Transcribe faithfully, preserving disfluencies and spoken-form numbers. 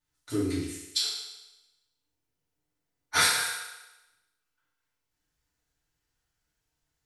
그런 게 있죠.